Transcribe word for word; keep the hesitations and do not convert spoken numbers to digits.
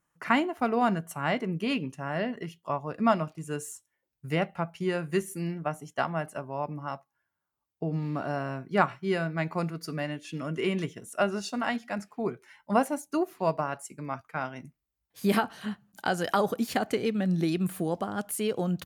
keine verlorene Zeit, im Gegenteil, ich brauche immer noch dieses Wertpapierwissen, was ich damals erworben habe, um, äh, ja, hier mein Konto zu managen und Ähnliches. Also, ist schon eigentlich ganz cool. Und was hast du vor Bazi gemacht, Karin? Ja, also auch ich hatte eben ein Leben vor Bazi und